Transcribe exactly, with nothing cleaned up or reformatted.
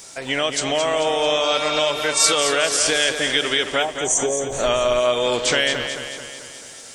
You know, tomorrow, uh, I don't know if it's a rest day. I think it'll be a practice day. Uh, we'll train.